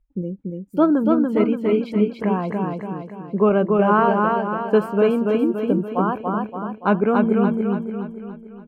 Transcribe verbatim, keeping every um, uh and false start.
Словно в нем царит вечный праздник. Город Гага со своим таинственным парком, огромным